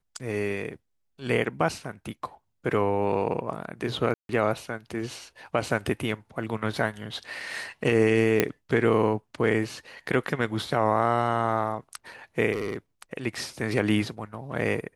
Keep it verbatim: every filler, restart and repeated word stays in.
Eh, Leer bastantico, pero ah, de eso hace ya bastantes, bastante tiempo, algunos años. Eh, pero pues creo que me gustaba eh, el existencialismo, ¿no? Eh,